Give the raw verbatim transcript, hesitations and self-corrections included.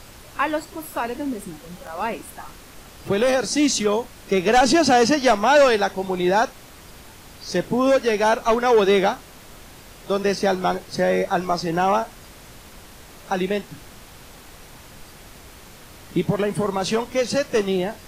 a los costales donde se encontraba esta. Fue el ejercicio que gracias a ese llamado de la comunidad se pudo llegar a una bodega donde se, alma, se almacenaba alimento. Y por la información que se tenía,